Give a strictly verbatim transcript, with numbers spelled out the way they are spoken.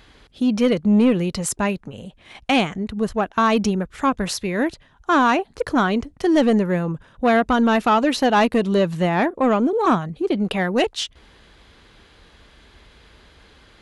He did it merely to spite me, and, with what I deem a proper spirit, I declined to live in the room, whereupon my father said I could live there or on the lawn. He didn't care which.